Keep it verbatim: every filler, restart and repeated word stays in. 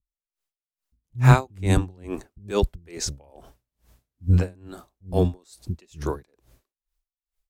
How gambling built baseball, then almost destroyed it.